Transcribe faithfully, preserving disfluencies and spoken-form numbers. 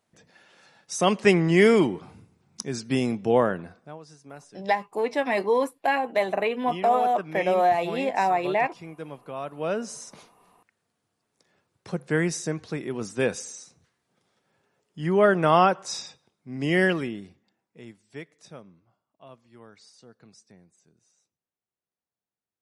Something new is being born. That was his message. La escucho, me gusta, del ritmo you todo, pero de ahí a bailar. The kingdom of God was, put very simply, it was this. You are not merely a victim of your circumstances.